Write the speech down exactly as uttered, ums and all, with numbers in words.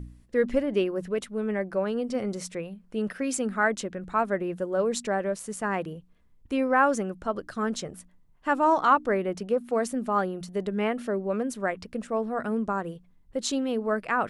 The rapidity with which women are going into industry, the increasing hardship and poverty of the lower strata of society, the arousing of public conscience, have all operated to give force and volume to the demand for a woman's right to control her own body, that she may work out